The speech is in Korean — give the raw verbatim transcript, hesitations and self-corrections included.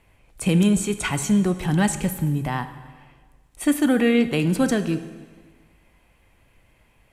재민 씨 자신도 변화시켰습니다. 스스로를 냉소적이고